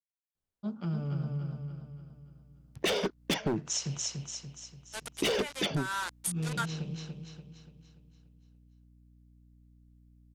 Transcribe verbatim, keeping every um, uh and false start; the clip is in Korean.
음, 그치, 그치, 그치, 그치. 되니까 음, 누나